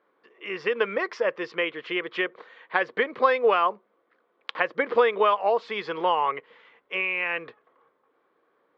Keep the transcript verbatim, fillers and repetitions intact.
is in the mix at this major championship, has been playing well, has been playing well all season long, and